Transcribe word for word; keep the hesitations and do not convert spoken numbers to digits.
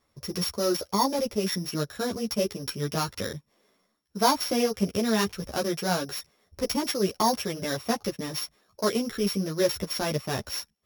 to disclose all medications you are currently taking to your doctor. Vafseo can interact with other drugs, potentially altering their effectiveness or increasing the risk of side effects.